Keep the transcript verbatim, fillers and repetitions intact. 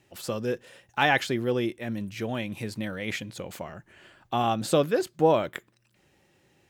So that I actually really am enjoying his narration so far. Um, so this book,